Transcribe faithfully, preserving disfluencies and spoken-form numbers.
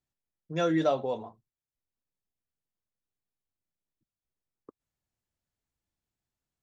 你有遇到过吗？